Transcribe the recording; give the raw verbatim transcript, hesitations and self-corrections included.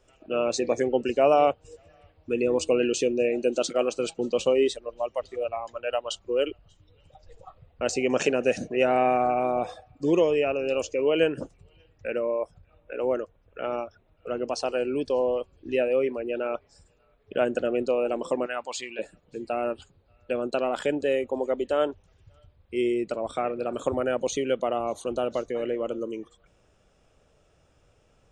Una situación complicada. Veníamos con la ilusión de intentar sacar los tres puntos hoy y se nos va el partido de la manera más cruel. Así que imagínate, día duro, día de los que duelen, pero, pero bueno, habrá, habrá que pasar el luto el día de hoy y mañana ir al entrenamiento de la mejor manera posible. Intentar levantar a la gente como capitán y trabajar de la mejor manera posible para afrontar el partido de Eibar el domingo.